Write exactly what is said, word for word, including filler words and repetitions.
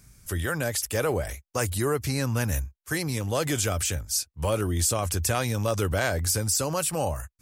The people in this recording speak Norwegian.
For your next getaway, like European linen, premium luggage options, buttery soft Italian leather bags, and so much more.